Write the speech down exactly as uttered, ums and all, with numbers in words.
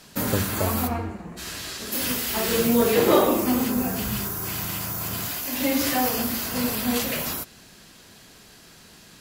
됐다.